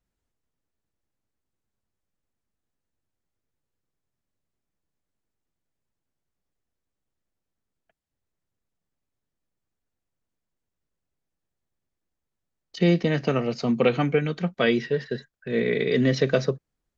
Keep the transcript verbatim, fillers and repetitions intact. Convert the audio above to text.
Sí, tienes toda la razón. Por ejemplo, en otros países, este, en ese caso